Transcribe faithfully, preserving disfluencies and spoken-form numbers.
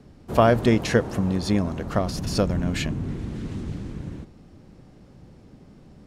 Five-day trip from New Zealand across the Southern Ocean.